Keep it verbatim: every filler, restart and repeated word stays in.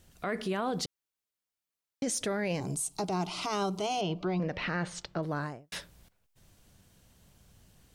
archaeologists, historians about how they bring the past alive.